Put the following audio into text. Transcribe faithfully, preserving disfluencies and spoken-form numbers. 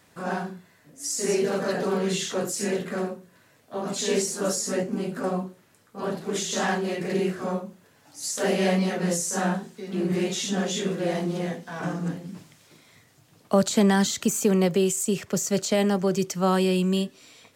a Svetokatolícku cirkev, občestvo svetnikov, odpušťanie gríchov, vstajanie nebesa i viečno življenje. Amen. Oče naš, ki si v nebesih, posvečeno bodi tvoje ime,